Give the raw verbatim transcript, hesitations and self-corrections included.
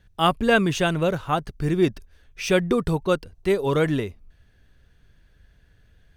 आपल्या मिशांवर हात फिरवीत शड्डू ठोकत ते ओरडले.